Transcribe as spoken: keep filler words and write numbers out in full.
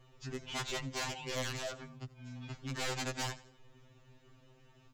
to the kitchen down here. You go to the back.